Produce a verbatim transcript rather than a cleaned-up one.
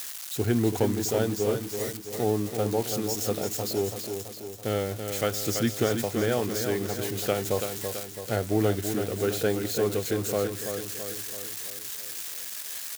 so hinbekommen, wie es sein soll. Und beim Boxen ist es halt einfach so, äh, ich weiß, das liegt mir einfach mehr und deswegen habe ich mich da einfach äh, wohler gefühlt. Aber ich denke, ich sollte auf jeden Fall